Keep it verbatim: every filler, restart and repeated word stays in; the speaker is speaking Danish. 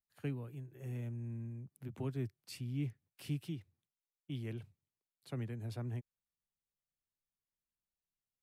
skriver ind, øh, vi burde tie Kiki ihjel, som i den her sammenhæng.